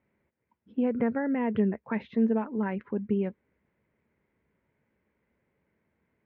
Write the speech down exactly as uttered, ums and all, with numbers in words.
He had never imagined that questions about life would be of